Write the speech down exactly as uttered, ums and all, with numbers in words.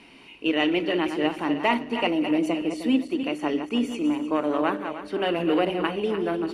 Y realmente una ciudad fantástica, la influencia jesuítica es altísima en Córdoba, es uno de los lugares más lindos, no